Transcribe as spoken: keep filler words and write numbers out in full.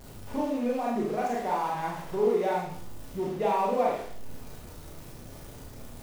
พรุ่งนี้วันหยุดราชการนะรู้หรือยังหยุดยาวด้วย